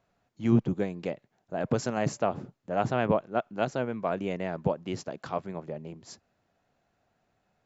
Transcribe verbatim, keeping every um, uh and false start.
you to go and get like a personalized stuff. The last time I bought last time I went Bali and then I bought this like carving of their names.